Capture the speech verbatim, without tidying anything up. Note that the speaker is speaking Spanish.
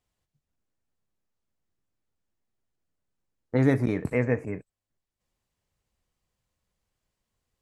Es decir, es decir,